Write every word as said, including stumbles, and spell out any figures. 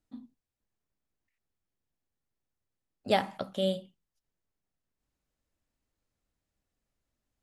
Dạ, ok.